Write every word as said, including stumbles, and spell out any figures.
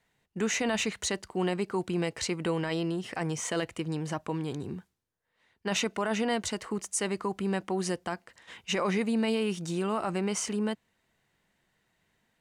Duše našich předků nevykoupíme křivdou na jiných ani selektivním zapomněním. Naše poražené předchůdce vykoupíme pouze tak, že oživíme jejich dílo a vymyslíme